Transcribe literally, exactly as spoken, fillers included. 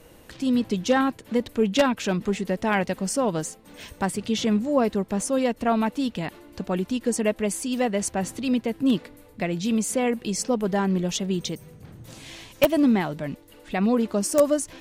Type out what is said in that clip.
Ktimi të gjatë dhe të përgjakshëm për qytetarët e Kosovës, pasi kishin vuajtur pasojat traumatike të politikës represive dhe spastrimit etnik nga regjimi serb i Slobodan Miloševićit. Edhe në Melbourne, flamuri i Kosovës